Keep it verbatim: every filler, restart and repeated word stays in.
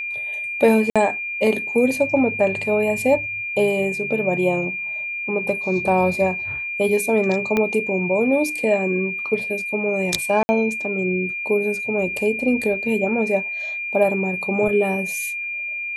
Pues, o sea, el curso como tal que voy a hacer es súper variado, como te contaba, o sea, ellos también dan como tipo un bonus, que dan cursos como de asados, también cursos como de catering, creo que se llama, o sea, para armar como las,